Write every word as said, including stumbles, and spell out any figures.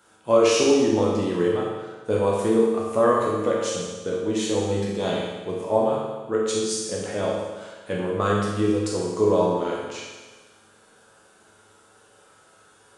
I assure you, my dear Emma, that I feel a thorough conviction that we shall meet again, with honour, riches, and health, and remain together till a good old age.